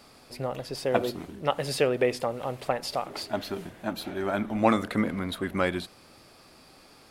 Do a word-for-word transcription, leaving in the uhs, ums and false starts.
It's not necessarily absolutely. not necessarily based on, on plant stocks. Absolutely, absolutely. And one of the commitments we've made is